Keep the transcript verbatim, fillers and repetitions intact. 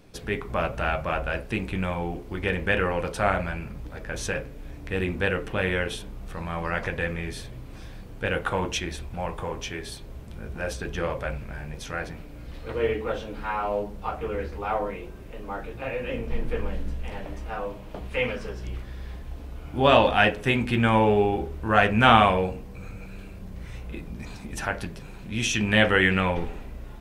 Big, but uh, but I think, you know, we're getting better all the time, and like I said, getting better players from our academies, better coaches, more coaches. That's the job, and, and it's rising. A related question: how popular is Lauri in market uh, in, in Finland, and how famous is he? Well, I think, you know, right now it, it's hard to. You should never, you know,